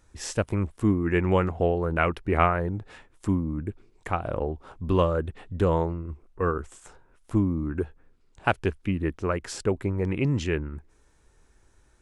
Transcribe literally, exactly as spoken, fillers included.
stuffing food in one hole and out behind. Food, Kyle, blood, dung, earth, food. Have to feed it like stoking an engine.